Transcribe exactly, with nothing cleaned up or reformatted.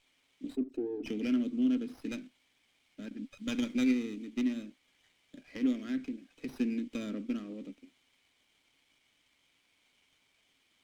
المفروض شغلانه مضمونه، بس لا، بعد بعد ما تلاقي ان الدنيا حلوه معاك هتحس ان انت ربنا عوضك يعني.